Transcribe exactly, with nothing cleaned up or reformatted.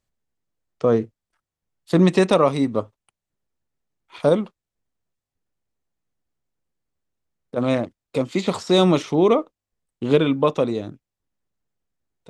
طيب، فيلم تيتا رهيبة. حلو. تمام، كان في شخصية مشهورة غير البطل يعني.